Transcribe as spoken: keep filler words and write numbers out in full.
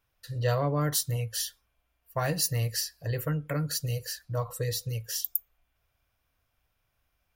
Java-barred snakes, file snakes, elephant trunk snakes, dog-faced snakes.